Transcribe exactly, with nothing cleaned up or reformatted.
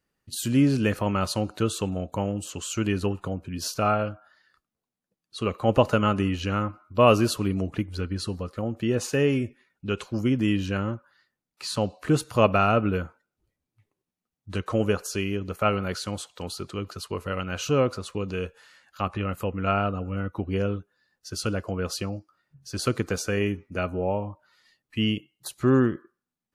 utilise l'information que tu as sur mon compte, sur ceux des autres comptes publicitaires, sur le comportement des gens, basé sur les mots-clés que vous avez sur votre compte, puis essaye de trouver des gens qui sont plus probables de convertir, de faire une action sur ton site web, que ce soit faire un achat, que ce soit de remplir un formulaire, d'envoyer un courriel. C'est ça la conversion. C'est ça que tu essaies d'avoir. Puis tu peux